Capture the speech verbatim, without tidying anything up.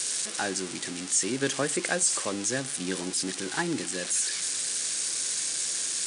also Vitamin C, wird häufig als Konservierungsmittel eingesetzt.